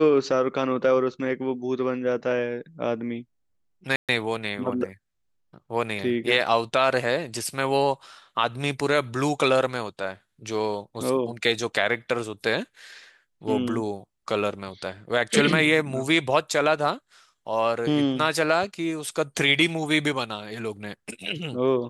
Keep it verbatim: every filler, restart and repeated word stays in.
शाहरुख खान होता है और उसमें एक वो भूत बन जाता है आदमी। नहीं नहीं, वो नहीं, वो मतलब नहीं। वो नहीं है, ठीक ये है। अवतार है जिसमें वो आदमी पूरा ब्लू कलर में होता है। जो उस ओ। उनके जो कैरेक्टर्स होते हैं वो हम्म। ब्लू कलर में होता है। वो एक्चुअल में ये मूवी बहुत चला था, और हम्म। इतना चला कि उसका थ्री डी मूवी भी बना ये लोग ने। ओ।